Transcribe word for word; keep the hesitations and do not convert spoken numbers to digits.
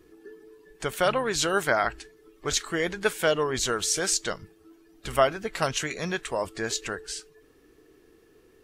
The Federal Reserve Act, which created the Federal Reserve System, divided the country into twelve districts.